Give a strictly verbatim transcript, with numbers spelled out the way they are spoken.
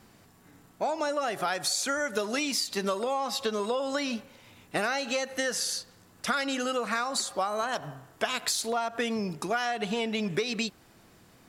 All my life, I've served the least and the lost and the lowly, and I get this tiny little house while that backslapping, glad-handing baby